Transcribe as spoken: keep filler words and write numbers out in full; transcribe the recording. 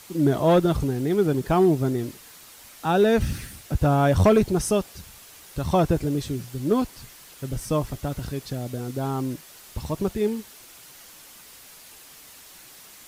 מאוד אנחנו נהנים מזה מכמה מובנים. א', אתה יכול להתנסות, אתה יכול לתת למישהו הזדמנות, ובסוף אתה תחליט שהבן אדם פחות מתאים.